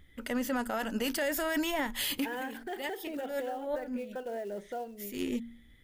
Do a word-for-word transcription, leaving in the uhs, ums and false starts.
porque a mí se me acabaron. De hecho, eso venía. Ah, traje sí, color ovni. Aquí con lo de los ovnis. Sí.